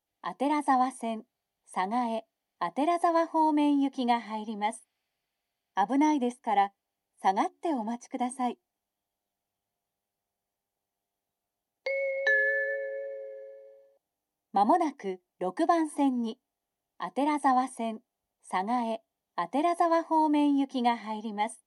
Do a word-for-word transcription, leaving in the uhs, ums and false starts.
左沢線、佐賀へ左沢方面行きが入ります。危ないですから下がってお待ちください。まもなくろくばん線に左沢線、佐賀へ左沢方面行きが入ります。